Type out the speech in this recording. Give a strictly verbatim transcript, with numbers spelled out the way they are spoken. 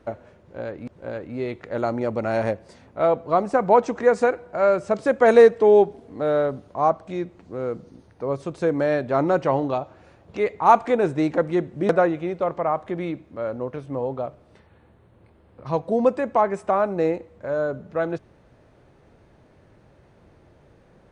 ये एक एलामिया बनाया है। गामी साहब बहुत शुक्रिया सर। सबसे पहले तो आपकी तवस्सुत से मैं जानना चाहूँगा कि आपके नज़दीक, अब ये भी यकीनी तौर पर आपके भी नोटिस में होगा, हुकूमत पाकिस्तान ने प्राइम मिनिस्टर